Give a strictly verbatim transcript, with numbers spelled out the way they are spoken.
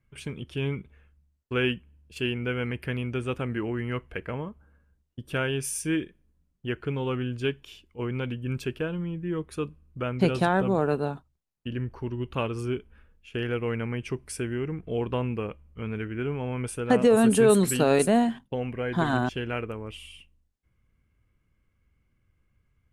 Redemption ikinin play şeyinde ve mekaniğinde zaten bir oyun yok pek ama hikayesi yakın olabilecek oyunlar ilgini çeker miydi, yoksa ben birazcık Teker bu daha arada. bilim kurgu tarzı şeyler oynamayı çok seviyorum. Oradan da önerebilirim ama mesela Hadi önce Assassin's onu Creed, söyle. Tomb Raider gibi Ha. şeyler de var.